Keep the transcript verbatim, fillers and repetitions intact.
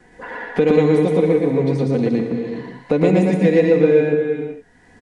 Pero me gustó, por ejemplo, mucho esa película. También estoy queriendo ver.